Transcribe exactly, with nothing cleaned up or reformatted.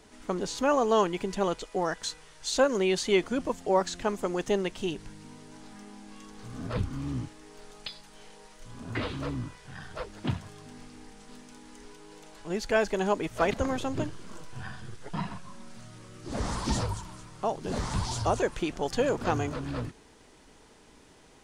From the smell alone, you can tell it's orcs. Suddenly, you see a group of orcs come from within the keep. Are these guys gonna help me fight them or something? Oh, there's other people too coming.